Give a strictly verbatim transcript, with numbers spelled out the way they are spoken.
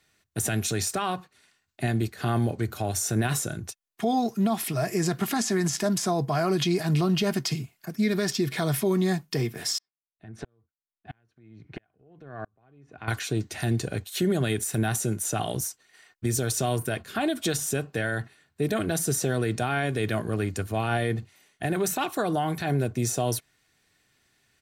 essentially stop and become what we call senescent. Paul Knopfler is a professor in stem cell biology and longevity at the University of California, Davis. And so as we get older, our bodies actually tend to accumulate senescent cells. These are cells that kind of just sit there. They don't necessarily die. They don't really divide. And it was thought for a long time that these cells